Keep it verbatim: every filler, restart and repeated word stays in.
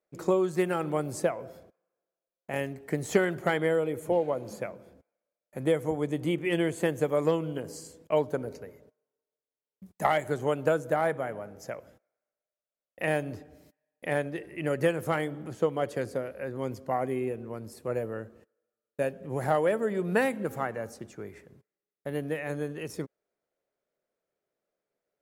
closed in on oneself and concerned primarily for oneself, and therefore with a deep inner sense of aloneness, ultimately. Die, because one does die by oneself. And, and you know, identifying so much as, a, as one's body and one's whatever, that however you magnify that situation, and then, and then it's a